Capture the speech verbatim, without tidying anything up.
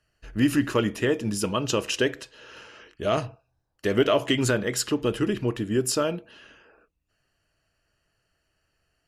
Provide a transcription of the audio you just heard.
wie viel Qualität in dieser Mannschaft steckt, ja, der wird auch gegen seinen Ex-Club natürlich motiviert sein.